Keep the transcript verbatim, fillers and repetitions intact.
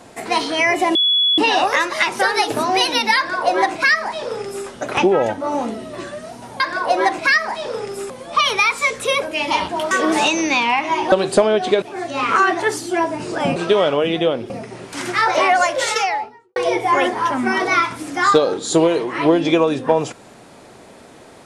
The hairs on the hey, um, I so they bone. spit it up in the palate. Cool. I found a bone. Up in the palate. Hey, that's a toothpick. It was in there. Tell me, tell me what you got. Yeah. Oh, just like. What are you doing? What are you doing? They're like sharing. Like, um, so, so where, where'd you get all these bones from?